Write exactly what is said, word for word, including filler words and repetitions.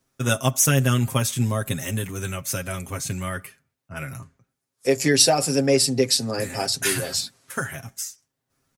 The upside down question mark and ended with an upside down question mark. I don't know. If you're south of the Mason-Dixon line, possibly yes. Perhaps.